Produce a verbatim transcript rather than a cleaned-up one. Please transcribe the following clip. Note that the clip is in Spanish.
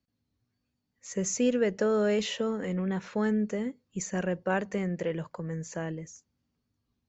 Se sirve todo ello en una fuente y se reparte entre los comensales.